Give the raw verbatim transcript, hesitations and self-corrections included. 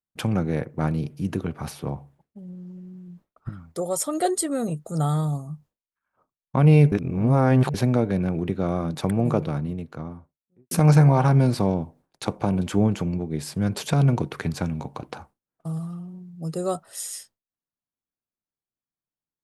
엄청나게 많이 이득을 봤어. 음, 음. 너가 선견지명이 있구나. 아니, 그 음화인 생각에는 우리가 어, 전문가도 아니니까 일상생활 하면서 접하는 좋은 종목이 있으면 투자하는 것도 괜찮은 것 같아. 아, 어, 내가